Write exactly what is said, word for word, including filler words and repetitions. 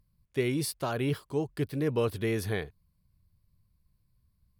تئیس تاریخ کو کتنے برتھ ڈیز ہیں